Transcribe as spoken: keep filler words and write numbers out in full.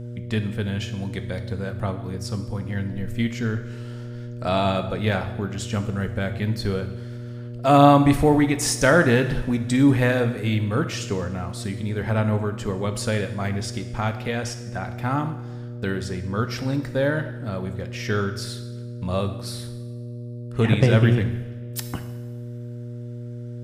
we didn't finish, and we'll get back to that probably at some point here in the near future. Uh, but yeah, we're just jumping right back into it. Um, before we get started, we do have a merch store now, so you can either head on over to our website at mind escape podcast dot com. There's a merch link there. Uh, we've got shirts, mugs, hoodies, yeah, everything.